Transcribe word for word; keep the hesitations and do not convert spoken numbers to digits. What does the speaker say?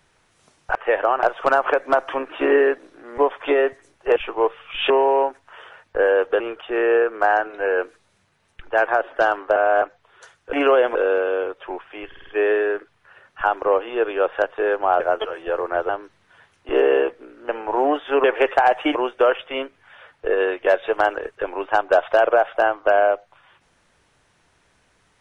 تهران عرض کنم خدمتتون که گفت که اشگفت شو به این که من در هستم و این رو توفیق همراهی ریاست معهد قضاییه رو ندم. یه امروز رو به تعطیل روز داشتیم، گرچه من امروز هم دفتر رفتم و